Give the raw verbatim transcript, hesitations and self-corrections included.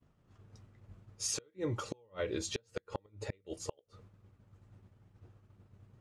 Sodium chloride is just a common table salt.